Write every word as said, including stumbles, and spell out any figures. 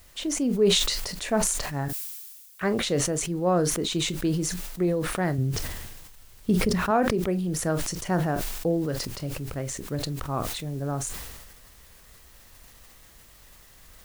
much as he wished to trust her, anxious as he was that she should be his real friend, he could hardly bring himself to tell her all that had taken place at Rutton Park during the last